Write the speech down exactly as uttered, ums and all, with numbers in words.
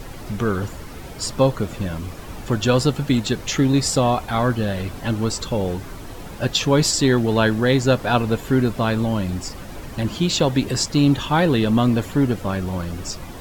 birth, spoke of him. For Joseph of Egypt truly saw our day, and was told, A choice seer will I raise up out of the fruit of thy loins, and he shall be esteemed highly among the fruit of thy loins.